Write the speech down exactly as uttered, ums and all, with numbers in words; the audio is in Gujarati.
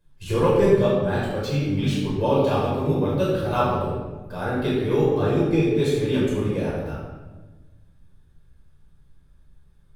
યુરોપિયન કપ મેચ પછી ઇંગ્લિશ ફૂટબોલ ચાહકોનું વર્તન ખરાબ હતું કારણ કે તેઓ અયોગ્ય રીતે સ્ટેડિયમ છોડી ગયા હતા.